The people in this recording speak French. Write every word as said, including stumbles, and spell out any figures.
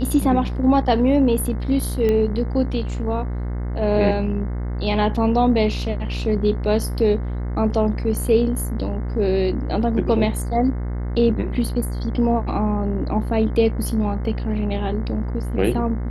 Et si ça marche pour moi, tant mieux, mais c'est plus euh, de côté, tu vois. Mm. Euh, et en attendant, ben, je cherche des postes en tant que sales, donc euh, en tant que Ok. commercial, et Mm. plus spécifiquement en, en file tech ou sinon en tech en général. Donc, euh, c'est ça Oui. un peu